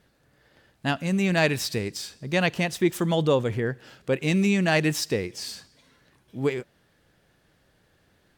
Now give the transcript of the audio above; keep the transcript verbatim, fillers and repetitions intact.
Now, in the United States, again, I can't speak for Moldova here, but in the United States, we,